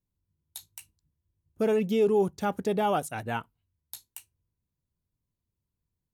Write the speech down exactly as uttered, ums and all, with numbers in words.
Furar gero ta fi ta dawa tsada.